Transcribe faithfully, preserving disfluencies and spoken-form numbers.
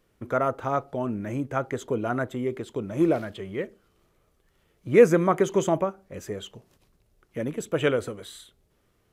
کرا تھا, کون نہیں تھا, کس کو لانا چاہیے, کس کو نہیں لانا چاہیے, یہ ذمہ کس کو سونپا؟ ایس اے ایس کو, یعنی کہ اسپیشل ایئر سروس.